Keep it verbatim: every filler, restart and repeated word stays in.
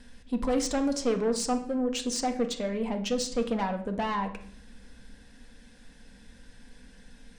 He placed on the table something which the secretary had just taken out of the bag.